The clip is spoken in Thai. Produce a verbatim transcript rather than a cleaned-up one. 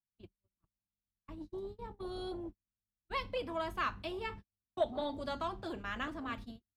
ปิดโทรศัพท์ไอ้เหี้ยมึงแม่งปิดโทรศัพท์ไอ้เหี้ยหกโมงกูจะต้องตื่นมานั่งสมาธิ